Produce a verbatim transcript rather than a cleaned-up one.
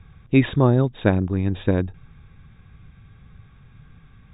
He smiled sadly and said,